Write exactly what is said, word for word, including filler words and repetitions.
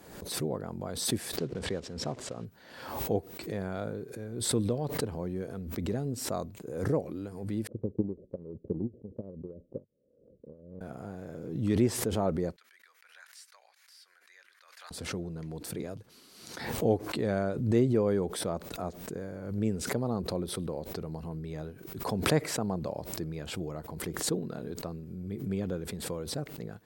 Frågan, vad är syftet med fredsinsatsen? Och eh, soldater har ju en begränsad roll, och vi försöker lyfta nu polisens arbete, eh, juristers arbete och bygga upp en rättsstat som en del av transitionen mot fred. Och eh, det gör ju också att, att eh, minskar man antalet soldater om man har mer komplexa mandat i mer svåra konfliktzoner, utan mer där det finns förutsättningar.